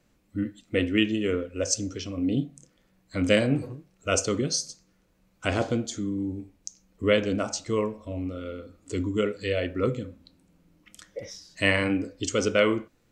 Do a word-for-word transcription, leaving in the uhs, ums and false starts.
it made really a lasting impression on me. And then mm-hmm. last August, I happened to read an article on uh, the Google A I blog. Yes. And it was about